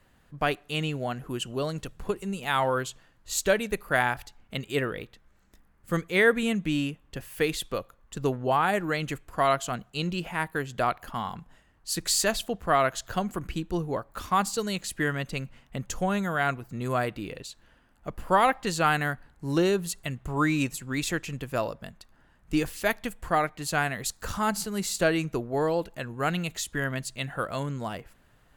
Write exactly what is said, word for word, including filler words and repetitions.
by anyone who is willing to put in the hours, study the craft, and iterate. From Airbnb to Facebook to the wide range of products on indie hackers dot com, successful products come from people who are constantly experimenting and toying around with new ideas. A product designer lives and breathes research and development. The effective product designer is constantly studying the world and running experiments in her own life.